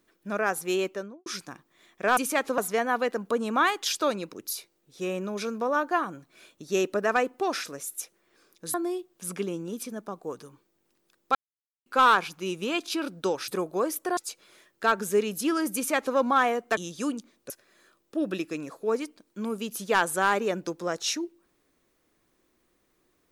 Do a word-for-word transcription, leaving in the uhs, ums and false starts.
Но разве это нужно? Раз десятого разве она в этом понимает что-нибудь? Ей нужен балаган, ей подавай пошлость. Заны, взгляните на погоду. Каждый вечер дождь, с другой стороны, как зарядилась десятого мая, так и июнь. Публика не ходит, но ведь я за аренду плачу.